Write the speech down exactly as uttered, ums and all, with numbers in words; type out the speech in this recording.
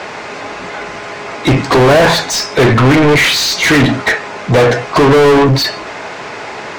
It left a greenish streak that glowed